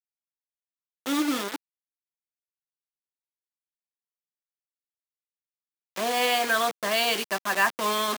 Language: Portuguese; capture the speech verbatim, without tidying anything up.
Uhum. É, na lotérica, pagar a conta.